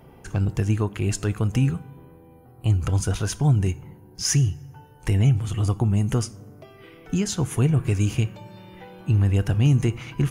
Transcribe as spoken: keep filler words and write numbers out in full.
Cuando te digo que estoy contigo, entonces responde, sí, tenemos los documentos. Y eso fue lo que dije. Inmediatamente, el